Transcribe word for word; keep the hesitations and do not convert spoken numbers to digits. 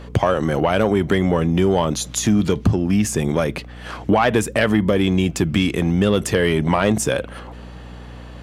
department? Why don't we bring more nuance to the policing? Like, why does everybody need to be in military mindset?